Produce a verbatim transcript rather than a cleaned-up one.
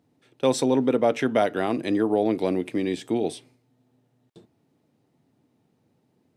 Tell us a little bit about your background and your role in Glenwood Community Schools.